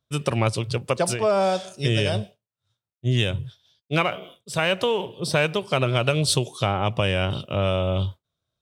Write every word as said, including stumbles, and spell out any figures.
itu termasuk cepet, cepet sih. Cepet gitu iya. kan. Iya. Nggak, saya tuh saya tuh kadang-kadang suka apa ya uh,